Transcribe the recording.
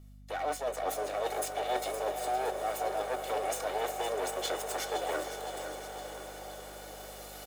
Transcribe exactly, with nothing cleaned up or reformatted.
Der Auslandsaufenthalt inspiriert ihn dazu, nach seiner Rückkehr in Israel Filmwissenschaft zu studieren.